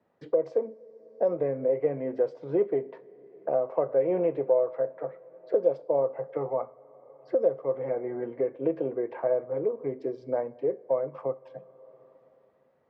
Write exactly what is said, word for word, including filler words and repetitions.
percent, and then again you just repeat uh, for the unity power factor. So just power factor one. So therefore here you will get little bit higher value, which is ninety-eight point four three.